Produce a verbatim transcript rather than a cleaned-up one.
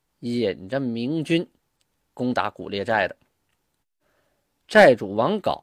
引着明军攻打古列寨的。寨主王杲